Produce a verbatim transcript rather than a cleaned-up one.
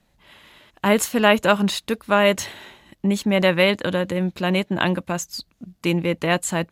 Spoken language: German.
als vielleicht auch ein Stück weit nicht mehr der Welt oder dem Planeten angepasst, den wir derzeit